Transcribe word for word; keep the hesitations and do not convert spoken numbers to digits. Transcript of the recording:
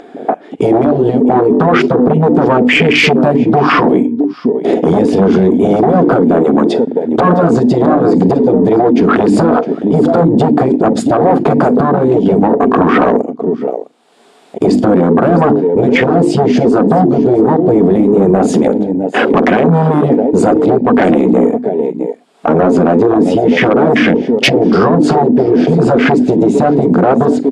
Имел ли он то, что принято вообще считать душой? Если же и имел когда-нибудь, то она затерялась где-то в дремучих лесах и в той дикой обстановке, которая его окружала. История Брэма началась еще задолго до его появления на свет. По крайней мере, за три поколения. Она зародилась еще раньше, чем Джонсоны перешли за шестидесятый градус